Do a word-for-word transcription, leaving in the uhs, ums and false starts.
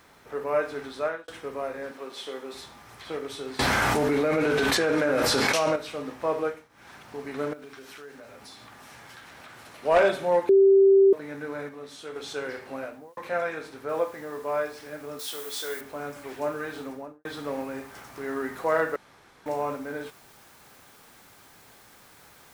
provides or desires to provide ambulance service services will be limited to ten minutes, and comments from the public will be limited to three minutes. Why is Morrow County developing a new ambulance service area plan? Morrow County is developing a revised ambulance service area plan for one reason and one reason only. We are required by law and administration